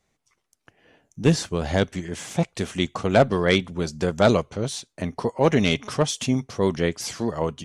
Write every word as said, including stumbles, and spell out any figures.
This will help you effectively collaborate with developers and coordinate cross-team projects throughout